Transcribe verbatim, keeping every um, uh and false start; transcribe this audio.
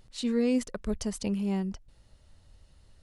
She raised a protesting hand.